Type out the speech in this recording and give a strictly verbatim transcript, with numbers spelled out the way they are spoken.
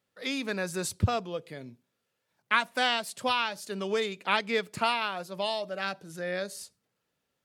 even as this publican. I fast twice in the week. I give tithes of all that I possess.